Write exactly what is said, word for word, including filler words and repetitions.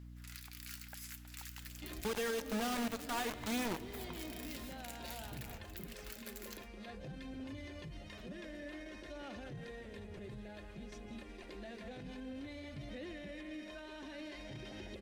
For there is none beside you.